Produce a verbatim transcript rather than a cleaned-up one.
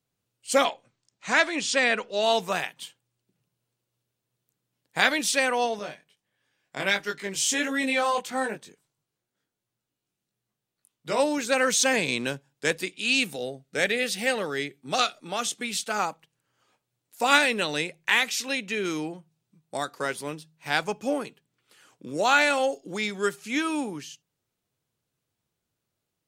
So, having said all that, having said all that, and after considering the alternative, those that are saying that the evil that is Hillary mu- must be stopped finally actually do, Mark Kreslins, have a point. While we refuse